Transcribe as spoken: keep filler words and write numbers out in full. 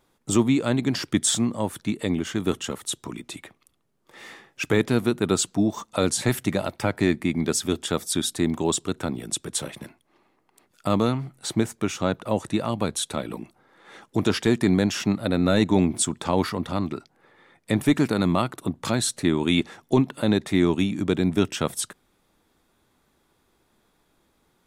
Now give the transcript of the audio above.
sowie einigen Spitzen auf die englische Wirtschaftspolitik. Später wird er das Buch als heftige Attacke gegen das Wirtschaftssystem Großbritanniens bezeichnen. Aber Smith beschreibt auch die Arbeitsteilung, unterstellt den Menschen eine Neigung zu Tausch und Handel, entwickelt eine Markt- und Preistheorie und eine Theorie über den Wirtschafts